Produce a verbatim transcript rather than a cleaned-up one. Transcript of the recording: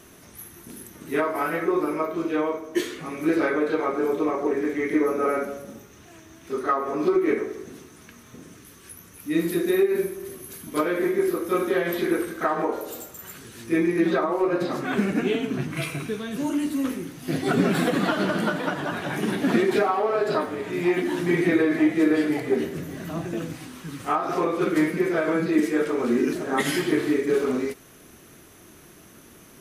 या मानेकलो धरणातून जेव्हा अंगले साहेबांच्या माध्यमातून आपण इथे गेटी बंधाऱ्याचं काम मंजूर केलं, यांचे ते बऱ्यापैकी सत्तर ते ऐंशी टक्के काम त्यांनी त्याची आवड त्यांची आवड छापली की हे मी केलंय मी केलंय मी केलंय. आजपर्यंत बेनके साहेबांच्या इतिहासामध्ये आमची शेती इतिहासामध्ये